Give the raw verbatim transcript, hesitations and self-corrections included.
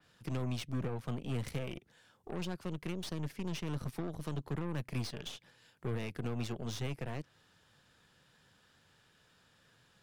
Economisch bureau van de I N G. Oorzaak van de krimp zijn de financiële gevolgen van de coronacrisis. Door de economische onzekerheid